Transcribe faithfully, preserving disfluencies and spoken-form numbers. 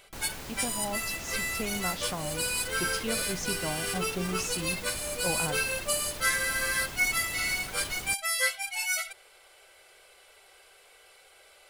Différentes cités marchandes de Tyr et Sidon en Phénicie au Havre.